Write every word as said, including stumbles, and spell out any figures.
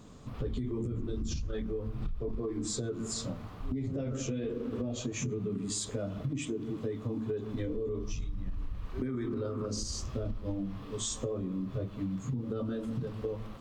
takiego wewnętrznego pokoju serca. Niech także wasze środowiska, myślę tutaj konkretnie o rodzinie, były dla was taką ostoją, takim fundamentem, bo